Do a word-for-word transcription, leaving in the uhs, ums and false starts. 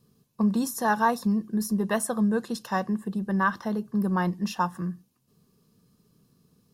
Um dies zu erreichen, müssen wir bessere Möglichkeiten für die benachteiligten Gemeinden schaffen.